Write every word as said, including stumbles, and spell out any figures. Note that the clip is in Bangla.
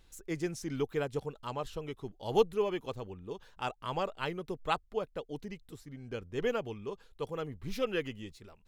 এজেন্সির লোকেরা যখন আমার সঙ্গে খুব অভদ্রভাবে কথা বলল আর আমার আইনত প্রাপ্য একটা অতিরিক্ত সিলিন্ডার দেবে না বলল, তখন আমি ভীষণ রেগে গিয়েছিলাম।